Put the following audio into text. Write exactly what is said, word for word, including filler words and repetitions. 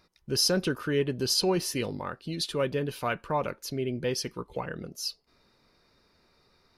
The center created the Soy Seal mark used to identify products meeting basic requirements.